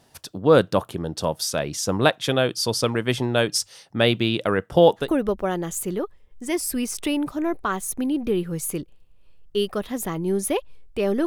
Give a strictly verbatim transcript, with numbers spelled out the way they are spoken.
Word document of, say, some lecture notes or some revision notes, maybe a report that কৰিব পৰা নাছিলো যে switch ট্ৰেইনখনৰ পাঁচ minute দেৰি হৈছিল। এই কথা জানিও যে তেওঁলোক